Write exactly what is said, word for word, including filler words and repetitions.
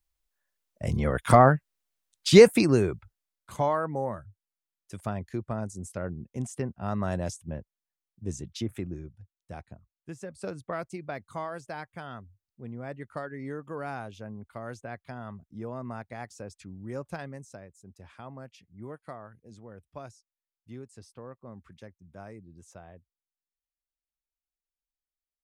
and your car. Jiffy Lube, car more. To find coupons and start an instant online estimate, visit jiffy lube dot com. This episode is brought to you by cars dot com. When you add your car to your garage on cars dot com, you'll unlock access to real-time insights into how much your car is worth. Plus, view its historical and projected value to decide